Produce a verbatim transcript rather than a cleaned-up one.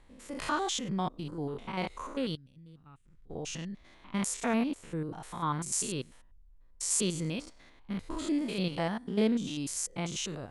The color should not be good. Add cream in the above proportion and strain it through a fine sieve. Season it and put in vinegar, lemon juice and sugar.